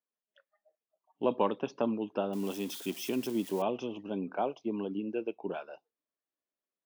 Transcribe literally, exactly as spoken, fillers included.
La porta està envoltada amb les inscripcions habituals als brancals i amb la llinda decorada.